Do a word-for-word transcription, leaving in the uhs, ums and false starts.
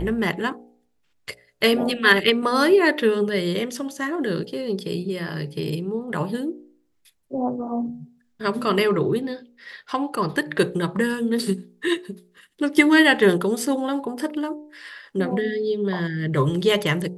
nó mệt lắm. Em nhưng mà em mới ra trường thì em xông xáo được, chứ chị giờ chị muốn đổi hướng, Dạ vâng. không còn đeo đuổi nữa, không còn tích cực nộp đơn nữa. Lúc trước mới ra trường cũng sung lắm, cũng thích lắm, nộp đơn, Vâng. nhưng mà đụng va chạm thực